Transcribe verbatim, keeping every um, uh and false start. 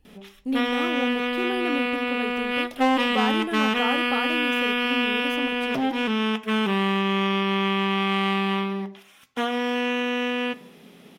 నిన్న ఓ ముఖ్యమైన మీటింగ్‌కు వెళ్తుంటే దారిలో నా కారు పాడయ్యేసరికి నీరసం వచ్చింది.